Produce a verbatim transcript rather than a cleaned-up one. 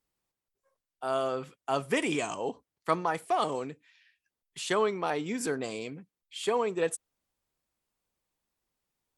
of a video from my phone showing my username, showing that it's